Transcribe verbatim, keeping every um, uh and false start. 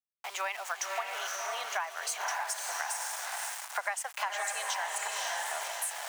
and join over twenty-eight million drivers who trust Progressive. Progressive Casualty Insurance Company.